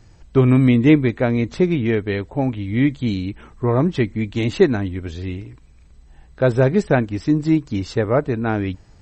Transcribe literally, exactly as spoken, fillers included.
또는 민정백강의 책이 유협의 공기 유기 로람적 유견시 난 유버지. 카자흐스탄 기 신지기 셰바데 나위